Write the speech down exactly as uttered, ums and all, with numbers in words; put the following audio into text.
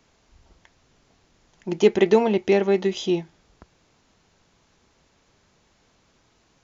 где придумали первые духи